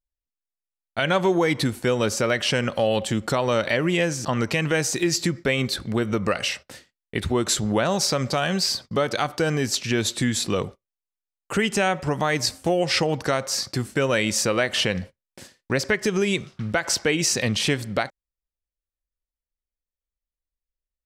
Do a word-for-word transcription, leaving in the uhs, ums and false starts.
Another way to fill a selection or to color areas on the canvas is to paint with the brush. It works well sometimes, but often it's just too slow. Krita provides four shortcuts to fill a selection, respectively backspace and shift back.